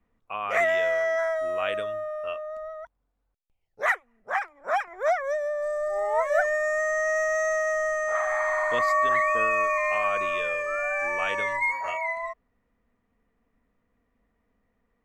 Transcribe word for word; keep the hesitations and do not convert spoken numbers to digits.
Audio, light 'em up. Bustin' Fur Audio, light 'em up.